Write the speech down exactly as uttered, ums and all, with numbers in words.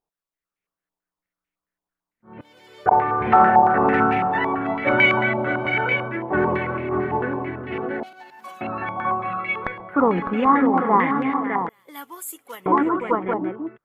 Freudiana. La voz psicoanalítica